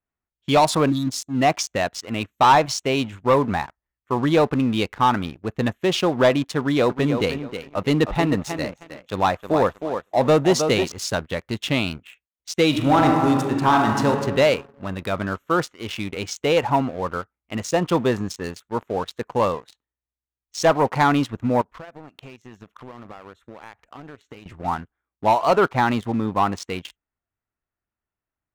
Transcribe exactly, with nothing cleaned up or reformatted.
He also announced next steps in a five-stage roadmap for reopening the economy with an official ready-to-reopen date, date of Independence, Independence Day, Day, July fourth, although this although date this is subject to change. Stage one includes the time until today, when the governor first issued a stay-at-home order and essential businesses were forced to close. Several counties with more prevalent cases of coronavirus will act under Stage one, while other counties will move on to Stage two.